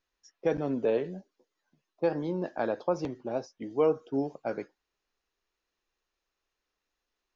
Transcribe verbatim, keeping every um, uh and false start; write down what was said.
Cannondale termine à la troisième place du World Tour avec.